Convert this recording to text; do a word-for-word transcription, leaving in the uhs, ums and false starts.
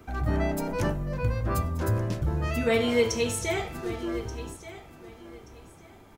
You ready to taste it? Ready to taste it?